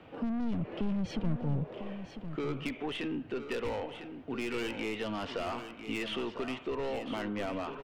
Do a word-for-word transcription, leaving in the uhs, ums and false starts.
흥미 없게 하시려고 그 기쁘신 뜻대로 우리를 예정하사 예수 그리스도로 말미암아